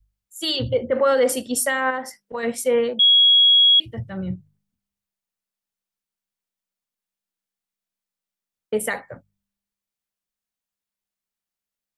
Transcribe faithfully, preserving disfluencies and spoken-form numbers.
Sí, te, te puedo decir, quizás, pues, eh, estas también. Exacto.